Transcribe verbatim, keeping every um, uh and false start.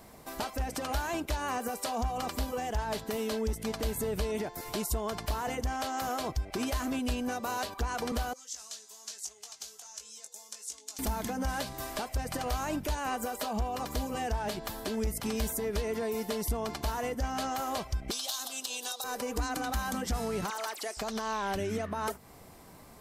A festa lá em casa só rola fuleiragem. Tem uísque, tem cerveja e som de paredão. E as meninas batem com a bunda no chão. E começou a putaria, começou a sacanagem. A festa lá em casa só rola fuleiragem. Uísque e cerveja e tem som de paredão. E as meninas batem guarda no chão e rala tcheca na areia, bate.